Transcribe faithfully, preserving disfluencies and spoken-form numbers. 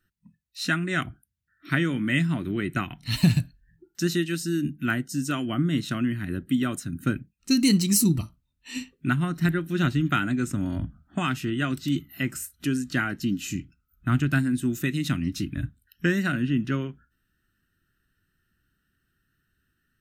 香料，还有美好的味道，这些就是来制造完美小女孩的必要成分。这是炼金术吧？然后他就不小心把那个什么化学药剂 X 就是加了进去，然后就诞生出飞天小女警了。飞天小女警就